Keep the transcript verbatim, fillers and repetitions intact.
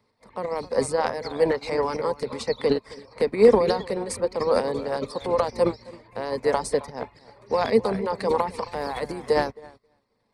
تقرب الزائر من الحيوانات بشكل كبير، ولكن نسبة الخطورة تم دراستها. وأيضا هناك مرافق عديدة